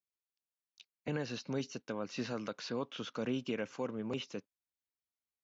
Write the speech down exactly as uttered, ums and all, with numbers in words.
Enesestmõistetavalt sisaldaks see otsus ka riigireformi mõistet.